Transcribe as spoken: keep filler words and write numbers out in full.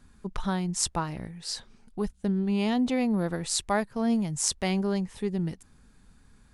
pine spires, with the meandering river sparkling and spangling through the midst.